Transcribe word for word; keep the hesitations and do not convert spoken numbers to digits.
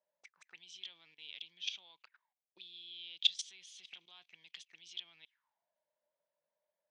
кастомизированный ремешок и часы с циферблатами кастомизированный.